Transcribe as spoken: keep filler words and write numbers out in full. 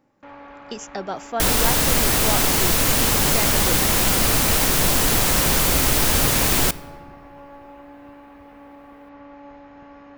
It's about forty-one minutes walk to Sandalwood.